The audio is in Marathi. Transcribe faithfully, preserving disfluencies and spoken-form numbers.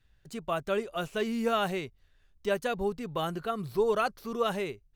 पाण्याची पातळी असह्य आहे! त्याच्याभोवती बांधकाम जोरात सुरू आहे.